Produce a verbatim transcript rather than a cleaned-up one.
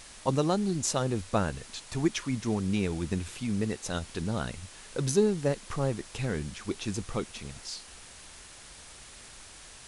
On the London side of Barnet, to which we draw near within a few minutes after nine, observe that private carriage which is approaching us.